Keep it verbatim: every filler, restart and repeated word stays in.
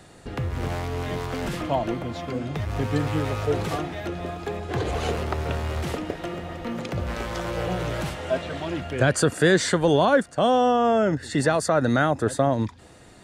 Tom, we've been screwing them. They've been here the whole time. That's your money fish. That's a fish of a lifetime. She's outside the mouth or something.